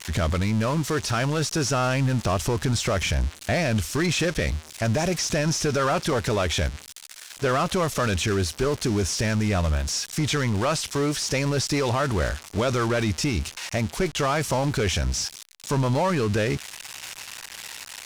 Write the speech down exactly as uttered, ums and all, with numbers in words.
A company known for timeless design and thoughtful construction and free shipping, and that extends to their outdoor collection. Their outdoor furniture is built to withstand the elements, featuring rust-proof stainless steel hardware, weather-ready teak, and quick-dry foam cushions. For Memorial Day,